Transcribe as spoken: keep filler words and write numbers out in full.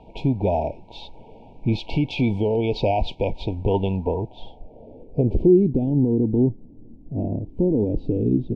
two guides. These teach you various aspects of building boats, and free downloadable uh, photo essays